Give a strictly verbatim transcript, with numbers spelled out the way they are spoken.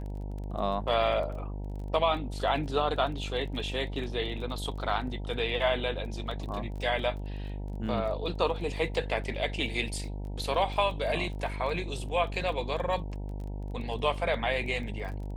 آه. فطبعًا ف عندي ظهرت عندي شوية مشاكل زي اللي أنا السُكّر عندي ابتدى يعلى، الأنزيمات آه. ابتدت تعلى، إمم. فقُلت أروح للحتّة بتاعة الأكل الhealthy. بصراحة بقى لي آه. بتاع حوالي أسبوع كده باجرّب والموضوع فرَق معايا جامد يعني.